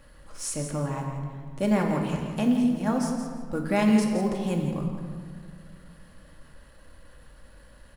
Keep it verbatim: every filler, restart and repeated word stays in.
said the lad. Then I won't have anything else but Granny's old hymn book.